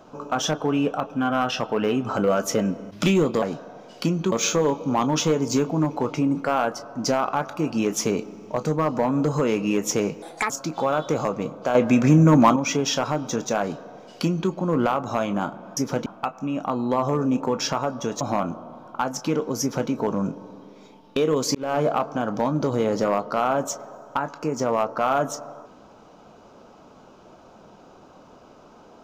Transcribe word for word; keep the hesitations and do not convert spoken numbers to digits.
আশা করি আপনারা সকলেই ভালো আছেন। প্রিয় দর্শক, কিন্তু দর্শক মানুষের যে কোনো কঠিন কাজ যা আটকে গিয়েছে অথবা বন্ধ হয়ে গিয়েছে, কাজটি করাতে হবে, তাই বিভিন্ন মানুষের সাহায্য চাই, কিন্তু কোনো লাভ হয় না। ওজিফাটি আপনি আল্লাহর নিকট সাহায্য হন, আজকের ওজিফাটি করুন। এর ওসিলায় আপনার বন্ধ হয়ে যাওয়া কাজ, আটকে যাওয়া কাজ